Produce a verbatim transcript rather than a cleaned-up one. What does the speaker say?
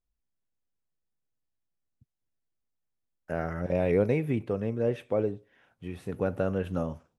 Ah, é, eu nem vi, então nem me dá spoiler de cinquenta anos, não.